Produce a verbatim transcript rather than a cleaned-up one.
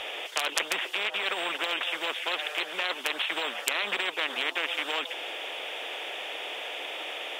Uh, that this eight-year-old girl, she was first kidnapped, then she was gang raped, and later she was